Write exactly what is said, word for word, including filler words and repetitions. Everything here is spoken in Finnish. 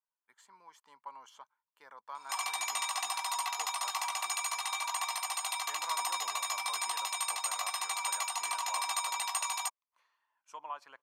Esimerkiksi muistiinpanoissa kerrotaan näistä hyvin yksityiskohtaisista suunnitelmista. Kenraali Jodl antoi tiedot operaatioista ja niiden valmisteluista. Suomalaisille